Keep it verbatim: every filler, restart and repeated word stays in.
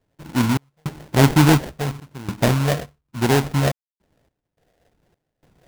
Ha sido expuesto en Italia, Grecia,